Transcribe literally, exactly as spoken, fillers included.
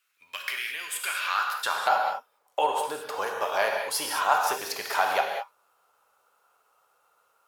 بکری نے اس کا ہاتھ چاٹا اور اس نے دھوئے بغیر اسی ہاتھ سے بسکٹ کھا لیا۔